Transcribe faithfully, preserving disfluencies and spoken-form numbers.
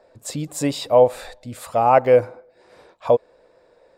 bezieht sich auf die Frage,